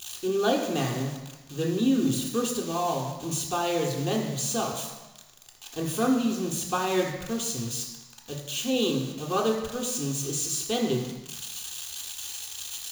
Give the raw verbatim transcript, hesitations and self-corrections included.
In like manner, the muse first of all inspires men herself, and from these inspired persons a chain of other persons is suspended,